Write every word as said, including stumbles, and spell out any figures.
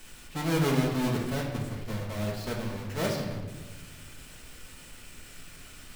Humidity will be affected by settling dressing.